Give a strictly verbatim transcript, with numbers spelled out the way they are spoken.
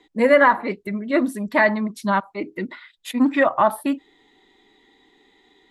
Neden affettim biliyor musun? Kendim için affettim. Çünkü affet